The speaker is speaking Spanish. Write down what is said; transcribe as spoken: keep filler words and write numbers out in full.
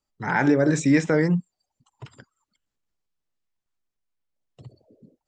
Vale, vale, sí, está bien.